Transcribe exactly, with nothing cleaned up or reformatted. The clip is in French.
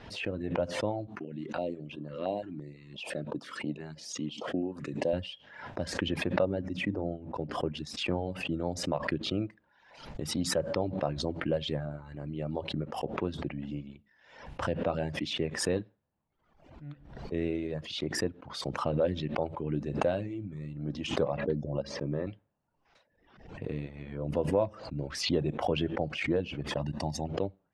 sur des plateformes pour l'I A en général, mais je fais un peu de freelance si je trouve des tâches, parce que j'ai fait pas mal d'études en contrôle gestion, finance, marketing. Et si ça tombe, par exemple, là j'ai un, un ami à moi qui me propose de lui préparer un fichier Excel. Mm. Et un fichier Excel pour son travail, j'ai pas encore le détail, mais il me dit je te rappelle dans la semaine. Et on va voir. Donc s'il y a des projets ponctuels, je vais faire de temps en temps.